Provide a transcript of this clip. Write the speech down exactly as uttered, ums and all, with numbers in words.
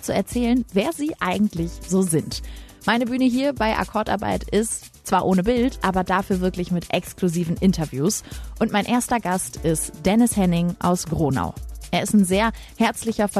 zu erzählen, wer sie eigentlich so sind. Meine Bühne hier bei Akkordarbeit ist zwar ohne Bild, aber dafür wirklich mit exklusiven Interviews. Und mein erster Gast ist Dennis Henning aus Gronau. Er ist ein sehr herzlicher